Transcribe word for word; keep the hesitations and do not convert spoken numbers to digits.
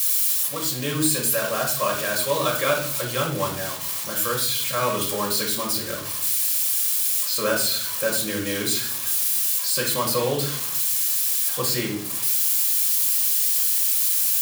What's new since that last podcast? Well, I've got a young one now. My first child was born six months ago. So that's that's new news. Six months old. Let's see.